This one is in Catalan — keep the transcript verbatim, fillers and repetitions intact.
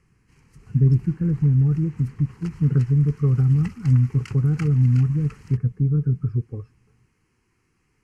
Verifica les memòries i fitxes un resum de programa a incorporar a la memòria explicativa del pressupost.